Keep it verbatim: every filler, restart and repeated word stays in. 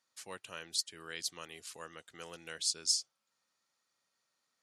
four times to raise money for Macmillan nurses.